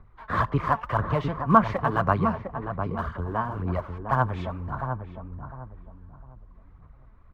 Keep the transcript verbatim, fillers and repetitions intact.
חתיכת קרקשת, מה שעלה ביד, אכלה ויפתה ושמנה.